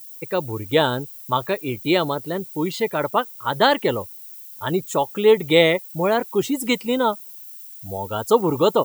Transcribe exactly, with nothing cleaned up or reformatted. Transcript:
एका भुरग्यान म्हाका ए.टी.एमांतल्यान पयशे काडपाक आदार केलो आनी चॉकलेट घे म्हळ्यार कशींच घेतली ना. मोगाचो भुरगो तो.